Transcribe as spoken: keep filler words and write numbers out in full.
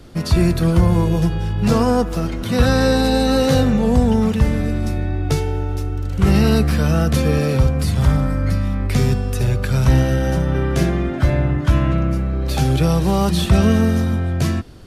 지도 너밖에 모르 내가 되었던 그때가 두려워져